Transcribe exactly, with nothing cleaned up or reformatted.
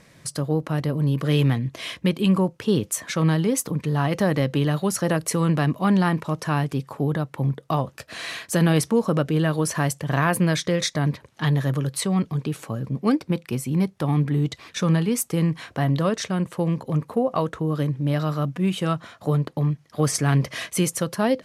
Osteuropa der Uni Bremen. Mit Ingo Peetz, Journalist und Leiter der Belarus-Redaktion beim Online-Portal decoder punkt org. Sein neues Buch über Belarus heißt Rasender Stillstand, eine Revolution und die Folgen. Und mit Gesine Dornblüt, Journalistin beim Deutschlandfunk und Co-Autorin mehrerer Bücher rund um Russland. Sie ist zurzeit